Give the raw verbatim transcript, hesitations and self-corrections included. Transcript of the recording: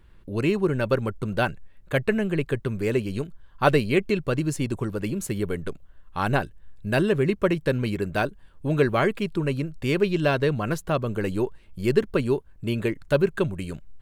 ஒரே ஒரு நபர் மட்டும் தான் கட்டணங்களைக் கட்டும் வேலையையும் அதை ஏட்டில் பதிவு செய்து கொள்வதையும் செய்ய வேண்டும், ஆனால் நல்ல வெளிப்படைத்தன்மை இருந்தால், உங்கள் வாழ்க்கைத் துணையின் தேவையில்லாத மனஸ்தாபங்களையோ எதிர்ப்பையோ நீங்கள் தவிர்க்க முடியும்.